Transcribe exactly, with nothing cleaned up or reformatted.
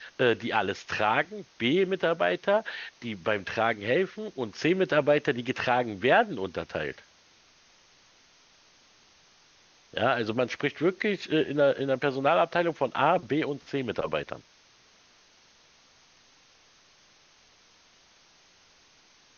äh, die alles tragen, B, Mitarbeiter, die beim Tragen helfen und C, Mitarbeiter, die getragen werden, unterteilt. Ja, also man spricht wirklich äh, in der, in der Personalabteilung von A, B und C Mitarbeitern.